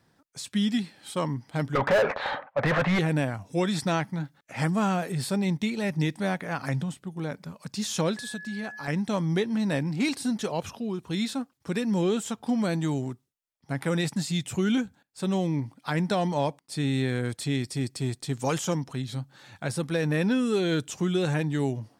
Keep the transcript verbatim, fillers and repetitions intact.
Speedy, som han blev kaldt, og det er fordi, han er hurtigsnakkende. Han var sådan en del af et netværk af ejendomsspekulanter, og de solgte så de her ejendomme mellem hinanden hele tiden til opskruede priser. På den måde, så kunne man jo, man kan jo næsten sige, trylle sådan nogle ejendomme op til, til, til, til, til voldsomme priser. Altså blandt andet øh, tryllede han jo